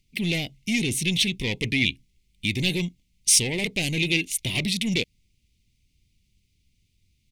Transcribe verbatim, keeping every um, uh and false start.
ുള്ള ഈ റെസിഡൻഷ്യൽ പ്രോപ്പർട്ടിയിൽ ഇതിനകം സോളാർ പാനലുകൾ സ്ഥാപിച്ചിട്ടുണ്ട്.